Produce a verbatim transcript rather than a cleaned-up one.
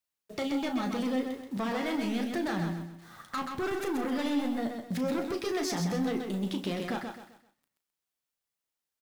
ഹോട്ടലിന്റെ മതിലുകൾ വളരെ നേർത്തതാണ്. അപ്പുറത്തെ മുറികളിൽ നിന്ന് വെറുപ്പിക്കുന്ന ശബ്ദങ്ങൾ എനിക്ക് കേൾക്കാം.